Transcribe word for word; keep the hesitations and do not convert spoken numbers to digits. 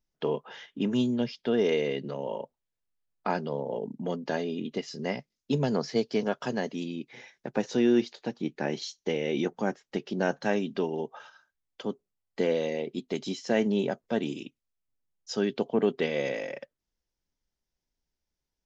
と、移民の人への、あの、問題ですね。今の政権がかなり、やっぱりそういう人たちに対して抑圧的な態度をとっていて、実際にやっぱりそういうところで、